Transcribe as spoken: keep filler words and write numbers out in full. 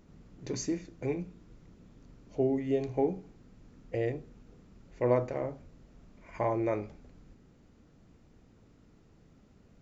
Josef Ng Ho Yuen Hoe and Faridah Hanum